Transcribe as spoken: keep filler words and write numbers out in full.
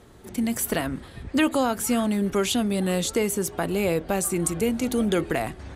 Tin ekstrem, ndërkohë aksioni në përshëmbjen e shtesës pa leje pas incidentit u ndërpre.